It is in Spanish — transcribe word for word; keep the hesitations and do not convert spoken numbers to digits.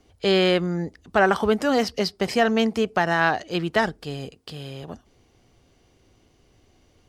Eh, para la juventud es, especialmente para evitar que, que bueno,